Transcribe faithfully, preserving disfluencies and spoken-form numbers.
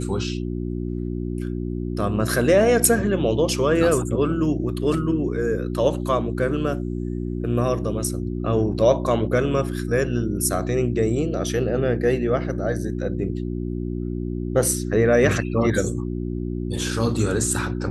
في وشي. طب ما تخليها هي تسهل الموضوع شوية بس وتقول له وتقول له آه، توقع مكالمة النهاردة مثلا، أو توقع مكالمة في خلال الساعتين الجايين عشان أنا جاي لي واحد عايز يتقدم لي. بس هيريحك مش كتير راضية، أوي. مش راضية لسه حتى